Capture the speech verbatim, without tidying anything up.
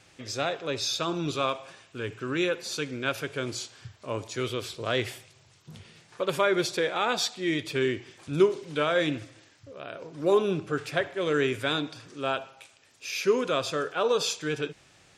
exactly sums up the great significance of Joseph's life. But if I was to ask you to note down uh, one particular event that showed us or illustrated